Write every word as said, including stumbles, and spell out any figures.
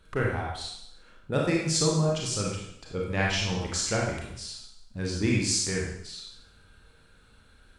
Perhaps nothing so much a subject of national extravagance as these spirits.